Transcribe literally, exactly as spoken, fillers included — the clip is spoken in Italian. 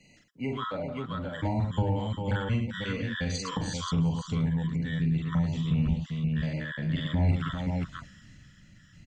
Io guarda, molto veramente esposto il vostro delle immagini, di immagini